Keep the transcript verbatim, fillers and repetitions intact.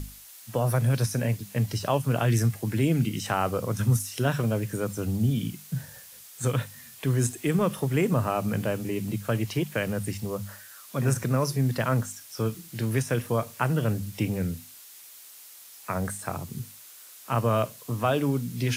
boah, wann hört das denn eigentlich endlich auf mit all diesen Problemen, die ich habe? Und da musste ich lachen und da habe ich gesagt, so nie. So, du wirst immer Probleme haben in deinem Leben. Die Qualität verändert sich nur. Und das ist genauso wie mit der Angst. So, du wirst halt vor anderen Dingen Angst haben. Aber weil du dir